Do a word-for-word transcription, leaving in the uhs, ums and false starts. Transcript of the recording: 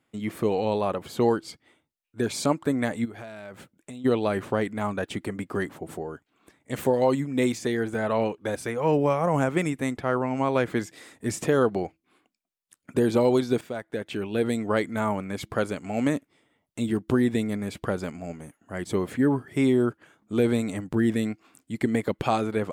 and you feel all out of sorts, there's something that you have in your life right now that you can be grateful for. And for all you naysayers that all that say, oh, well, I don't have anything, Tyrone, my life is is terrible. There's always the fact that you're living right now in this present moment and you're breathing in this present moment, right? So if you're here living and breathing, you can make a positive